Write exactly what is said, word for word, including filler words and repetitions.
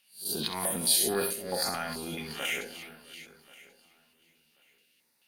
The Dolphins' fourth all-time leading rusher.